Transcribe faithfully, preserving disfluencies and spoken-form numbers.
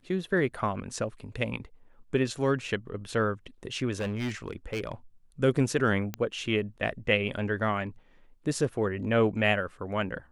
She was very calm and self-contained, but his lordship observed that she was unusually pale, though considering what she had that day undergone, this afforded no matter for wonder.